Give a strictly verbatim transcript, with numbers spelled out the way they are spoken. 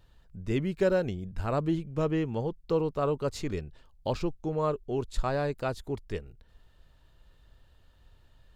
দেবিকা রানী ধারাবাহিকভাবে মহত্তর তারকা ছিলেন, অশোক কুমার ওঁর ছায়ায় কাজ করতেন।